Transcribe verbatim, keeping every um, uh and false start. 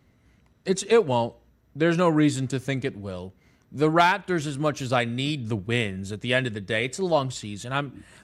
It's it won't. There's no reason to think it will. The Raptors, as much as I need the wins, at the end of the day, it's a long season. I'm